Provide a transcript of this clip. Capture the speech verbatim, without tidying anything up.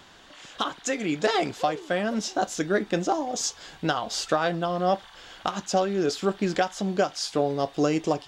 Hot diggity dang, fight fans! That's the great Gonzalez. Now, striding on up, I tell you, this rookie's got some guts, strolling up late like